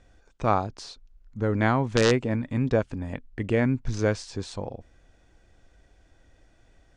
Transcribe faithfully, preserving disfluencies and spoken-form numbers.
Thoughts, though now vague and indefinite, again possessed his soul.